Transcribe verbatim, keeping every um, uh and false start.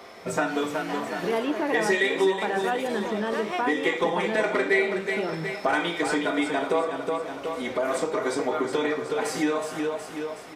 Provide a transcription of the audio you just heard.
Pasando, realiza grabaciones para Radio Nacional de España, del que como intérprete, para mí que soy también cantor y para nosotros que somos cultores, ha sido